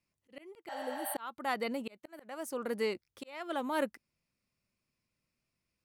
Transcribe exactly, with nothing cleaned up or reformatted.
ரெண்டு கையிலயும் சாப்பிடாதேன்னு எத்தன தடவ சொல்றது? கேவலமா இருக்கு.